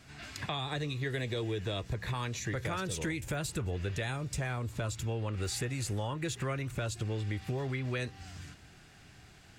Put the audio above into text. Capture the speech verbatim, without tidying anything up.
Uh, I think you're going to go with uh, Pecan Street Pecan Festival. Pecan Street Festival, the downtown festival, one of the city's longest-running festivals before we went